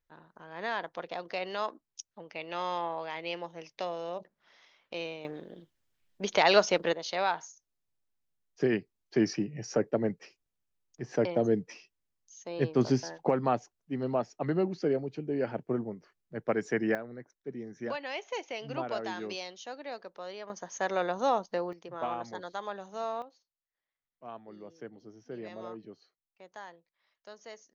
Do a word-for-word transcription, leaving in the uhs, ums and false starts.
a, a ganar, porque aunque no, aunque no ganemos del todo, em, viste, algo siempre te llevas. Sí, sí, sí, exactamente, Eh, exactamente. sí, Entonces, total. ¿cuál más? Dime más. A mí me gustaría mucho el de viajar por el mundo. Me parecería una experiencia Bueno, ese es en grupo maravillosa. también. Yo creo que podríamos hacerlo los dos de última, o nos Vamos, anotamos los dos vamos, lo y, hacemos. Ese y sería vemos maravilloso. qué tal. Entonces,